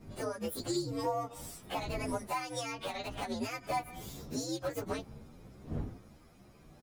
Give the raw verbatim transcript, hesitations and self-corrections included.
de ciclismo, carreras de montaña, carreras caminatas y por supuesto